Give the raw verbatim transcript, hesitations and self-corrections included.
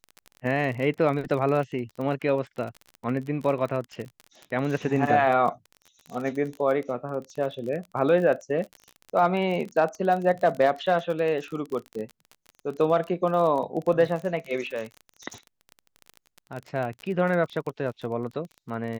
হ্যাঁ, এই তো আমি তো ভালো আছি। তোমার কি অবস্থা? অনেকদিন পর কথা হচ্ছে। কেমন যাচ্ছে দিনকাল? হ্যাঁ, অনেকদিন পরই কথা হচ্ছে, আসলে ভালোই যাচ্ছে। তো আমি চাচ্ছিলাম যে একটা ব্যবসা আসলে শুরু করতে। তো তোমার কি কোনো উপদেশ আছে নাকি এ বিষয়ে? আচ্ছা, কি ধরনের ব্যবসা করতে যাচ্ছ বলো তো? মানে